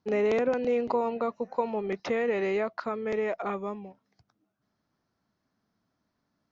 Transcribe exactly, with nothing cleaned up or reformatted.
cyane rero ni ngombwa kuko mu miterere ya kamere abamo